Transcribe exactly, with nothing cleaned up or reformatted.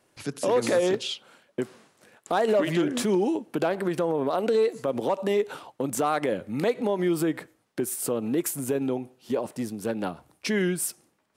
Witzige okay. Message. I love you too. Bedanke mich nochmal beim André, beim Rodney und sage Make More Music. Bis zur nächsten Sendung hier auf diesem Sender. Tschüss.